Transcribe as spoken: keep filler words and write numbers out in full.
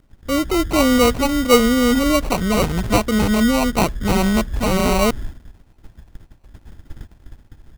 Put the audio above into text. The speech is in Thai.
นี่จริงๆเวทเทนดริงก์มีให้เลือกสองอย่างนะคะเป็นน้ำมะม่วงกับน้ำมะพร้าว